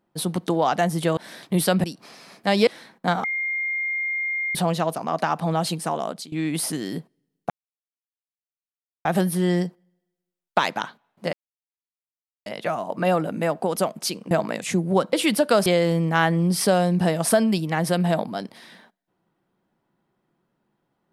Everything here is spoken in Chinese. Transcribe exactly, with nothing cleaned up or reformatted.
数不多啊，但是就女生陪那也那从小长到大碰到性骚扰的几率是百分之百吧，对，就没有人没有过这种经历，我们有去问，也许这个些男生朋友生理男生朋友们